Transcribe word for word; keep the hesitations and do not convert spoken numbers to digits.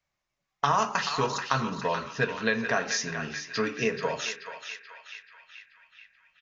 A allwch anfon ffurflen gais i ni drwy e-bost?